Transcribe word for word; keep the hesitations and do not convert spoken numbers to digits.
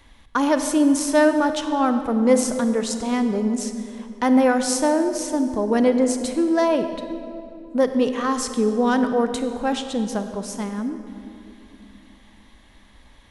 I have seen so much harm from misunderstandings, and they are so simple when it is too late. Let me ask you one or two questions, Uncle Sam.